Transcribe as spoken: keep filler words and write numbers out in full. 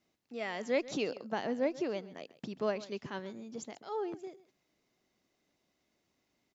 Yeah, it's very cute, but it was very cute when like people actually come in and just like, oh, is it?